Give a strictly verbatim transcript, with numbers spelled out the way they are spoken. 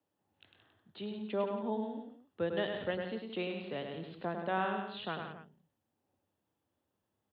Jing Jong Hong, Bernard Francis James and Iskandar Shah.